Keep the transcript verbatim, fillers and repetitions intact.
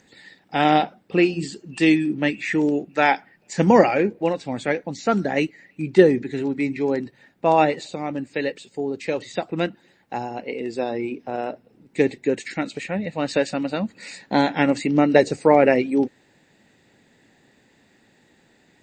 Uh, please do make sure that tomorrow, well not tomorrow, sorry, on Sunday you do, because we'll be joined by Simon Phillips for the Chelsea Supplement. Uh, it is a uh, good, good transfer show, if I say so myself. Uh, and obviously Monday to Friday you'll